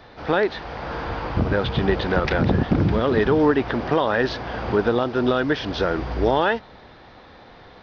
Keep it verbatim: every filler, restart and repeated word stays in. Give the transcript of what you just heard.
Plate. What else do you need to know about it? Well, it already complies with the London Low Emission Zone. Why?